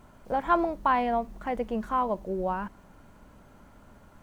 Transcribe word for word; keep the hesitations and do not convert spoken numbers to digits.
แล้วถ้ามึงไปแล้วใครจะกินข้าวกับกูวะ